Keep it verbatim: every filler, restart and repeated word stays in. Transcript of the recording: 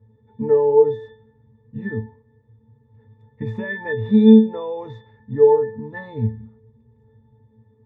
knows you. He's saying that he knows your name.